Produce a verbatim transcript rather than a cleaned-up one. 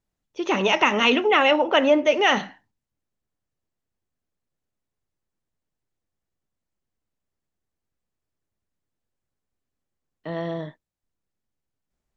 Chứ chẳng nhẽ cả ngày lúc nào em cũng cần yên tĩnh à? À,